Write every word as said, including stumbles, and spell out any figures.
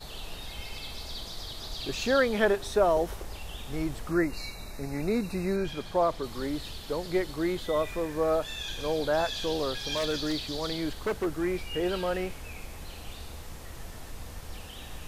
The shearing head itself needs grease, and you need to use the proper grease. Don't get grease off of uh, an old axle or some other grease. You want to use clipper grease, pay the money.